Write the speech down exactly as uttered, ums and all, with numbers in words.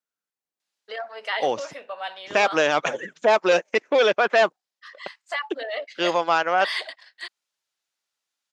เรื่องมีการพูดถึงประมาณนี้แซ่บเลยครับแซ่บเลยพูดเลยว่าแซ่บแซ่บเลยคือประมาณว่า